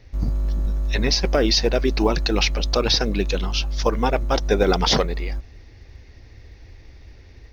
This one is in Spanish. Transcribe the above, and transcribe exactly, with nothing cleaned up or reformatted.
En ese país era habitual que los pastores anglicanos formaran parte de la masonería.